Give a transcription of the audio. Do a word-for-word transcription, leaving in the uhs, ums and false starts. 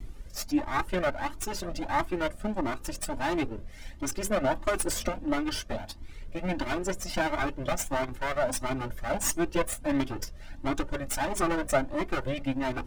die A vierhundertachtzig und die A vierhundertfünfundachtzig zu reinigen. Das Gießener Nordkreuz ist stundenlang gesperrt. Gegen den dreiundsechzig Jahre alten Lastwagenfahrer aus Rheinland-Pfalz wird jetzt ermittelt. Laut der Polizei soll er mit seinem L K W gegen eine